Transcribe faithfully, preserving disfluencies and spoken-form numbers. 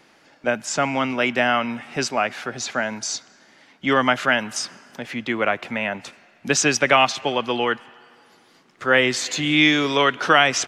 that someone lay down his life for his friends. You are my friends if you do what I command. This is the gospel of the Lord. Praise to you, Lord Christ.